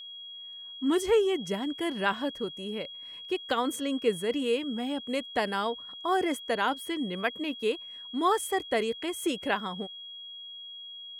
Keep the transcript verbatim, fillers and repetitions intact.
مجھے یہ جان کر راحت ہوتی ہے کہ کاؤنسلنگ کے ذریعے میں اپنے تناؤ اور اضطراب سے نمٹنے کے مؤثر طریقے سیکھ رہا ہوں۔